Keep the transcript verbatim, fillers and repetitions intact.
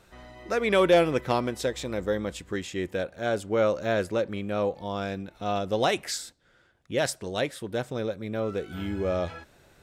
let me know down in the comment section. I very much appreciate that, as well as let me know on uh, the likes. Yes, the likes will definitely let me know that you uh,